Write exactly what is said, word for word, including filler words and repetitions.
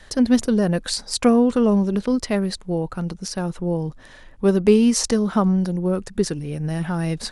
and Mister Lennox strolled along the little terraced walk under the south wall, where the bees still hummed and worked busily in their hives.